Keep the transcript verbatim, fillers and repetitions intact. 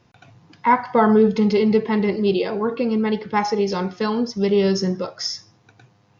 Akbar moved into independent media, working in many capacities on films, videos and books.